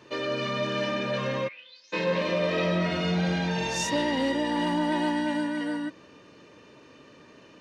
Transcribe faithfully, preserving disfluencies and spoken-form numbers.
Será